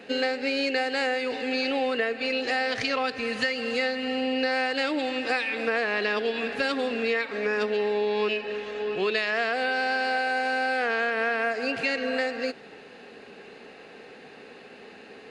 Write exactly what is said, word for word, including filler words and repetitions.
الذين لا يؤمنون بالآخرة زينا لهم أعمالهم فهم يعمهون أولئك الذين